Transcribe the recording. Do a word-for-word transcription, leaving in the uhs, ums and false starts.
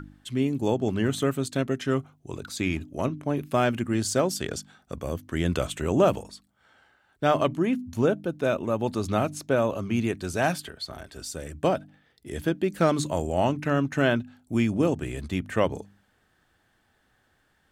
which means global near-surface temperature will exceed one point five degrees Celsius above pre-industrial levels. Now, a brief blip at that level does not spell immediate disaster, scientists say, but if it becomes a long-term trend, we will be in deep trouble.